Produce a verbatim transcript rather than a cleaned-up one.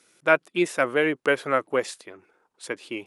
"That is a very personal question," said he.